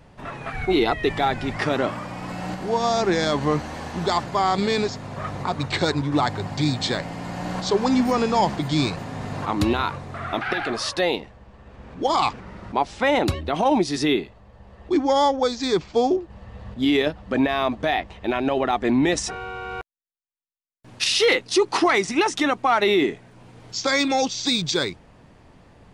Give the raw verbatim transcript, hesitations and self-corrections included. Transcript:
Yeah, I think I'll get cut up. Whatever. You got five minutes, I'll be cutting you like a D J. So when you running off again? I'm not. I'm thinking of staying. Why? My family, the homies is here. We were always here, fool. Yeah, but now I'm back, and I know what I've been missing. Shit, you crazy. Let's get up out of here. Same old C J.